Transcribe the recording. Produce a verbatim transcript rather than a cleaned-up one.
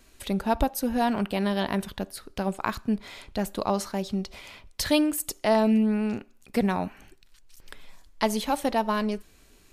auf den Körper zu hören und generell einfach dazu, darauf achten, dass du ausreichend trinkst. Ähm, genau. Also ich hoffe, da waren jetzt